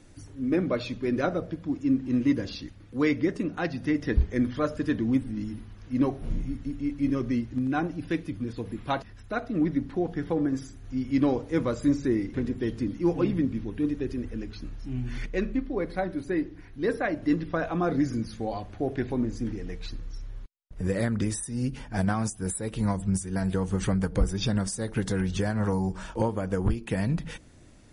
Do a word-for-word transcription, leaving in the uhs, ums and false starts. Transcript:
membership and the other people in, in leadership were getting agitated and frustrated with the, you know, you, you know, the non-effectiveness of the party, starting with the poor performance, you know, ever since uh, twenty thirteen, or mm. even before twenty thirteen elections. Mm. And people were trying to say, let's identify our reasons for our poor performance in the elections. The M D C announced the sacking of Mzila Ndlovu from the position of Secretary General over the weekend.